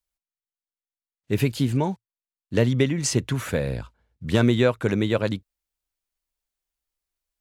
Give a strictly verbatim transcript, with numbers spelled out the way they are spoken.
Effectivement, la libellule sait tout faire, bien meilleur que le meilleur hélicoptère.